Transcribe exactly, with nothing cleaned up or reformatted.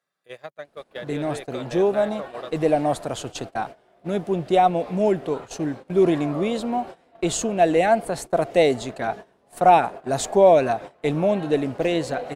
dei nostri giovani e della nostra società. Noi puntiamo molto sul plurilinguismo e su un'alleanza strategica fra la scuola e il mondo dell'impresa